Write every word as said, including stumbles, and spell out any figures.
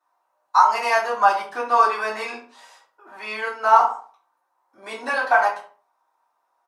അങ്ങനെ അത് മരിക്കുന്ന ഒരുവനിൽ വീഴുന്ന മിന്നൽ കണക്ക്